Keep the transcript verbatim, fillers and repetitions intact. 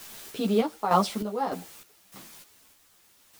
P D F files from the web.